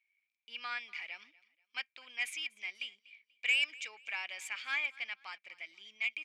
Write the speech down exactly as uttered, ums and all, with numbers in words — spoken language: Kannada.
ಇಮಾನ್ ಧರಂ ಮತ್ತು ನಸೀಬ್ನಲ್ಲಿ ಪ್ರೇಮ್ ಚೋಪ್ರಾರ ಸಹಾಯಕನ ಪಾತ್ರದಲ್ಲಿ ನಟಿ